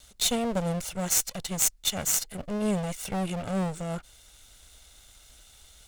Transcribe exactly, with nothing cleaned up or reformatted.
Chamberlain thrust at his chest and nearly threw him over.